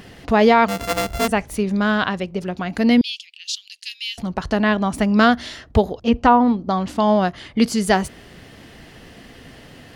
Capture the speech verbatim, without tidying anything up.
employeurs, on travaille activement avec développement économique, avec la Chambre de commerce, nos partenaires d'enseignement, pour étendre, dans le fond, euh, l'utilisation